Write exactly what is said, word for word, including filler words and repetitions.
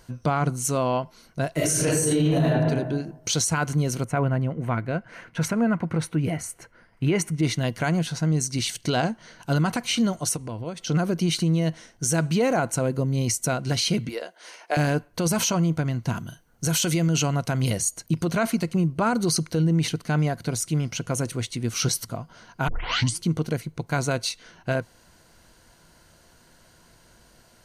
bardzo ekspresyjne, które by przesadnie zwracały na nią uwagę. Czasami ona po prostu jest. Jest gdzieś na ekranie, czasami jest gdzieś w tle, ale ma tak silną osobowość, że nawet jeśli nie zabiera całego miejsca dla siebie, to zawsze o niej pamiętamy. Zawsze wiemy, że ona tam jest. I potrafi takimi bardzo subtelnymi środkami aktorskimi przekazać właściwie wszystko. A wszystkim potrafi pokazać